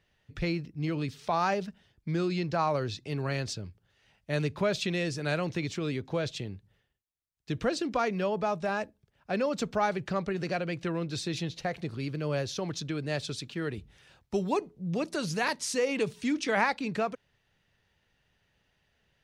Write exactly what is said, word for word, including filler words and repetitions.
paid nearly five million dollars in ransom. And the question is, and I don't think it's really a question, did President Biden know about that? I know it's a private company. They got to make their own decisions technically, even though it has so much to do with national security. But what, what does that say to future hacking companies?